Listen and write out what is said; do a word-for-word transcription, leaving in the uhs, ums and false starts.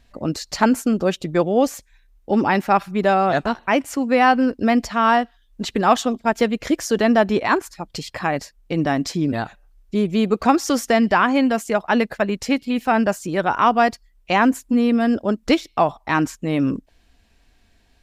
und tanzen durch die Büros, um einfach wieder ja. bereit zu werden, mental. Und ich bin auch schon gefragt, ja, wie kriegst du denn da die Ernsthaftigkeit in dein Team? Ja. Wie, wie bekommst du es denn dahin, dass sie auch alle Qualität liefern, dass sie ihre Arbeit ernst nehmen und dich auch ernst nehmen?